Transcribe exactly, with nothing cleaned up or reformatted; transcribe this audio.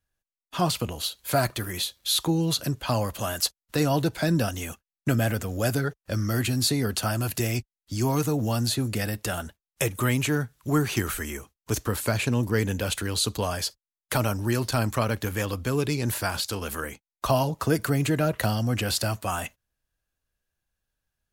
Hospitals, factories, schools, and power plants, they all depend on you. No matter the weather, emergency, or time of day, you're the ones who get it done. At Grainger, we're here for you with professional-grade industrial supplies. Count on real-time product availability and fast delivery. Call, click Grainger dot com, or just stop by.